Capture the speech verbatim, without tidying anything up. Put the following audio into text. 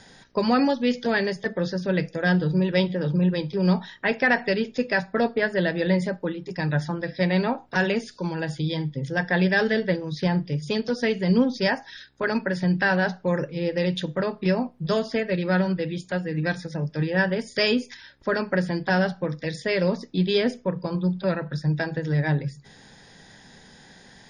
Como hemos visto en este proceso electoral dos mil veinte dos mil veintiuno, hay características propias de la violencia política en razón de género, tales como las siguientes. La calidad del denunciante. ciento seis denuncias fueron presentadas por eh, derecho propio, doce derivaron de vistas de diversas autoridades, seis fueron presentadas por terceros y diez por conducto de representantes legales.